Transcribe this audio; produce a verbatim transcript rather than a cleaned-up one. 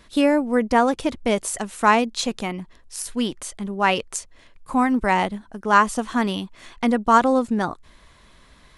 Here were delicate bits of fried chicken, sweet and white, cornbread, a glass of honey, and a bottle of milk.